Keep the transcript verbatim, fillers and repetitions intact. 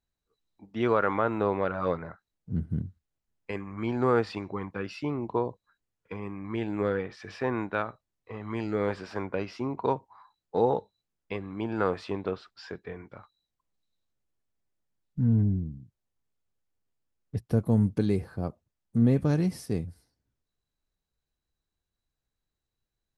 Diego Armando Maradona. Ujú. En mil novecientos cincuenta y cinco, en mil novecientos sesenta, en mil novecientos sesenta y cinco o en mil novecientos setenta. Mm, está compleja. Me parece